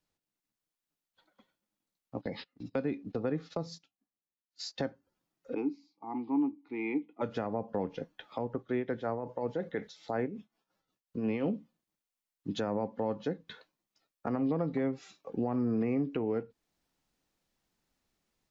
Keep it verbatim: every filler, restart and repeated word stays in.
Okay, very the very first step is I'm going to create a Java project. How to create a Java project? It's File, New, Java Project, and I'm going to give one name to it.